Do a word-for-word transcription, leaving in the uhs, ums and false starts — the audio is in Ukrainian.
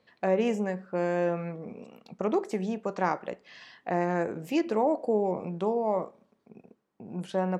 різних продуктів їй потраплять. Від року до вже